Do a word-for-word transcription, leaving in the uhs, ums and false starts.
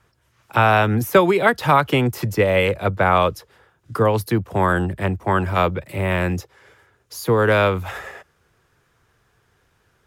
Um, so we are talking today about Girls Do Porn and Pornhub and sort of